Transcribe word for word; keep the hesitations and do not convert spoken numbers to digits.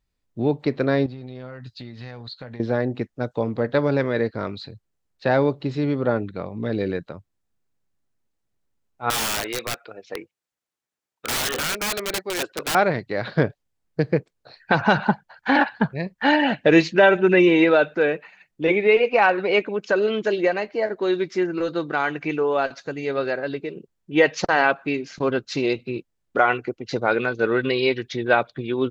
वो कितना इंजीनियर्ड चीज है, उसका डिजाइन कितना कॉम्पेटेबल है मेरे काम से, चाहे वो किसी भी ब्रांड का हो, मैं ले लेता हूँ। हाँ, ये बात तो है सही। ब्रांड वाले मेरे कोई रिश्तेदार है क्या? हैं? रिश्तेदार तो नहीं है, ये बात तो है। लेकिन ये है कि आदमी एक वो चलन चल गया ना कि यार कोई भी चीज लो तो ब्रांड की लो आजकल ये वगैरह। लेकिन ये अच्छा है, आपकी सोच अच्छी है कि ब्रांड के पीछे भागना जरूरी नहीं है, जो चीज आपकी यूज